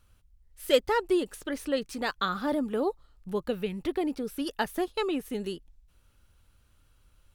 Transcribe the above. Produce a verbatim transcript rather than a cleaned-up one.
శతాబ్ది ఎక్స్ప్రెస్లో ఇచ్చిన ఆహారంలో ఒక వెంట్రుకని చూసి అసహ్యమేసింది.